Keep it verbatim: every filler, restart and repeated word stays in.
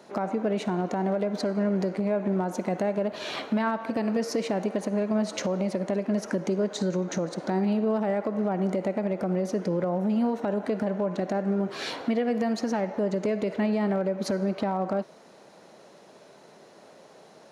काफ़ी परेशान होता है। आने वाले एपिसोड में हम देखेंगे अपनी माँ से कहता है अगर मैं आपके कहने पे इससे शादी कर सकता है कि मैं इसे छोड़ नहीं सकता, लेकिन इस गद्दी को ज़रूर छोड़ सकता है। वहीं वो हया को भी वार्निंग देता है कि मेरे कमरे से दूर रहो। वहीं वो फारूक के घर पहुँच जाता है, मीरा एकदम से साइड पर हो जाती है। अब देखना ये आने वाले एपिसोड में क्या होगा।